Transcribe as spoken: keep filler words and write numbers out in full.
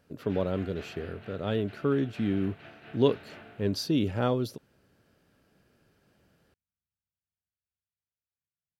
from what I'm going to share, but I encourage you, look and see how is the